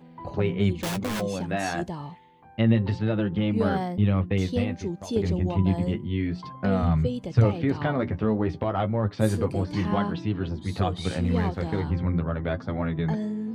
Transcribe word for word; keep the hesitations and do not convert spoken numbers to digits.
play a role in that. And then just another game where, you know, if they advance, it's probably going to continue to get used. Um, so it feels kind of like a throwaway spot. I'm more excited about most of these wide receivers, as we talked about anyway, so I feel like he's one of the running backs I want to get in.